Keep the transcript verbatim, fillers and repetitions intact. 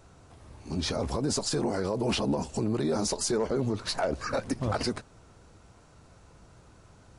مانيش عارف، غادي نسقسي روحي غادي ان شاء الله نكون مريح، نسقسي روحي ونقول لك شحال هذيك